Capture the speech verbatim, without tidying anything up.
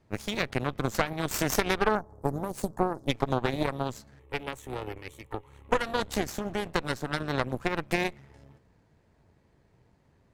Mejía, que en otros años se celebró en México y como veíamos en la Ciudad de México. Buenas noches, un Día Internacional de la Mujer que